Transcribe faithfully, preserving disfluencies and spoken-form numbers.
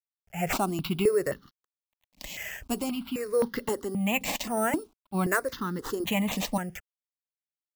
have something to do with it. But then if you look at the next time, or another time, it's in Genesis one